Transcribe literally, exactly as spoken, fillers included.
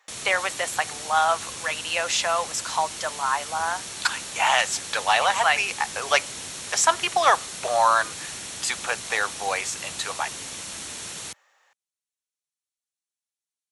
There was this like love radio show. It was called Delilah. Yes, Delilah had like, the like. Some people are born to put their voice into a mic.